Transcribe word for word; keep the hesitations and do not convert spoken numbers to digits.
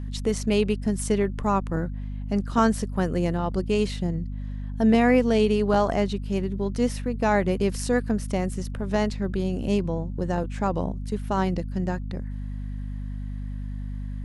this may be considered proper, and consequently an obligation. A married lady, well educated, will disregard it if circumstances prevent her being able, without trouble, to find a conductor.